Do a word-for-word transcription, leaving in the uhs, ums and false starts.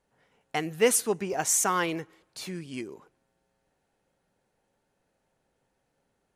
and this will be a sign to you.